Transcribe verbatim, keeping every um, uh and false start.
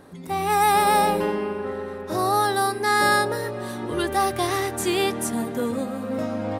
홀로 남아 울다가 지쳐도